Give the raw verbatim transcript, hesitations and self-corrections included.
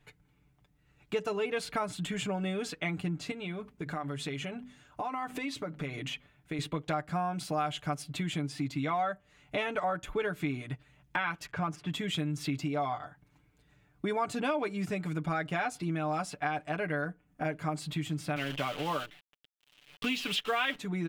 Get the latest constitutional news and continue the conversation on our Facebook page, facebook.com slash constitutionctr, and our Twitter feed, at constitutionctr. We want to know what you think of the podcast. Email us at editor at constitutioncenter dot org. Please subscribe to